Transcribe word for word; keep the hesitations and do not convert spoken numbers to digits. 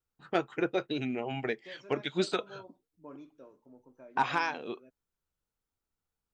No me acuerdo del nombre, Que es un porque actor justo como bonito, como con cabello ajá, largo, ¿verdad?